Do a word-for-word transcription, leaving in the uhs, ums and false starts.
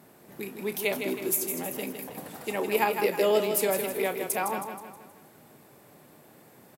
we, we can't beat this team. I think, you know, we have the ability to. I think we have the talent.